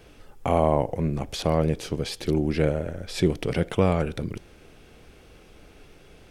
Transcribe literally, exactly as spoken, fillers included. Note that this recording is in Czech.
A on napsal něco ve stylu, že si o to řekla, že tam byl